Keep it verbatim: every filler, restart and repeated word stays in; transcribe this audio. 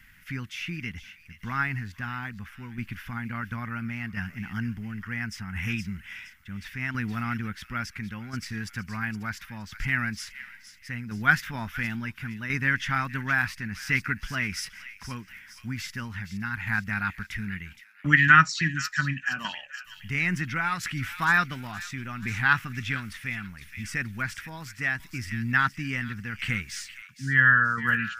feel cheated that Brian has died before we could find our daughter Amanda and unborn grandson Hayden. Jones' family went on to express condolences to Brian Westfall's parents, saying the Westfall family can lay their child to rest in a sacred place. Quote, "We still have not had that opportunity." We did not see this coming at all. Dan Zadrowski filed the lawsuit on behalf of the Jones family. He said Westfall's death is not the end of their case. We are ready to